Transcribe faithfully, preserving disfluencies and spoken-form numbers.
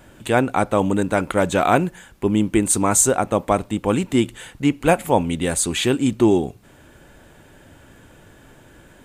atau menentang kerajaan, pemimpin semasa atau parti politik di platform media sosial itu.